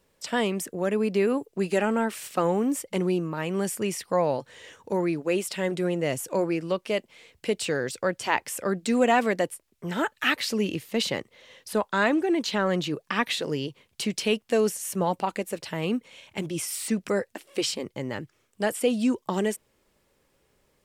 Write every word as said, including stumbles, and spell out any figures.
times, what do we do? We get on our phones and we mindlessly scroll, or we waste time doing this, or we look at pictures or texts or do whatever that's not actually efficient. So I'm going to challenge you actually to take those small pockets of time and be super efficient in them. Let's say you honestly